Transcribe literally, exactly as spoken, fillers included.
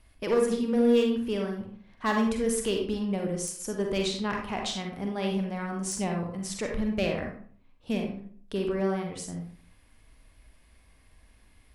It was a humiliating feeling, having to escape being noticed so that they should not catch him and lay him there on the snow and strip him bare. Him, Gabriel Anderson.